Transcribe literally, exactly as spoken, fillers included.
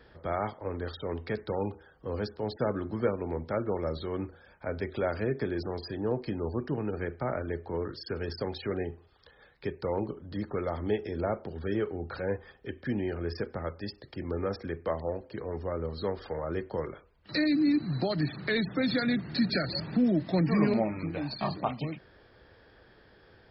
Par Anderson Ketong, un responsable gouvernemental dans la zone, a déclaré que les enseignants qui ne retourneraient pas à l'école seraient sanctionnés. Ketong dit que l'armée est là pour veiller au grain et punir les séparatistes qui menacent les parents qui envoient leurs enfants à l'école. Anybody, especially teachers, who continue... Tout le monde, en particulier